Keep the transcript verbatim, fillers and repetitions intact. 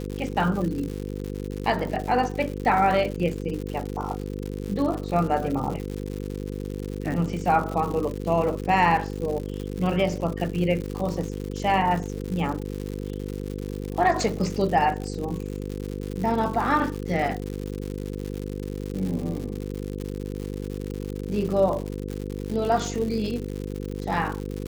che stanno lì ad, ad aspettare di essere impiantati. Due sono andate male, eh, non si sa quando l'ho, l'ho perso, non riesco a capire cosa è successo, niente. Ora c'è questo terzo. Da una parte mm, dico lo lascio lì, cioè